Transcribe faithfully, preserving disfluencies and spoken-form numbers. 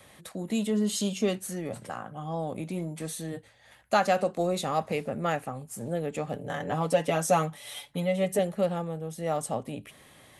土地就是稀缺资源啦，然后一定就是大家都不会想要赔本卖房子，那个就很难。然后再加上你那些政客他们都是要炒地皮，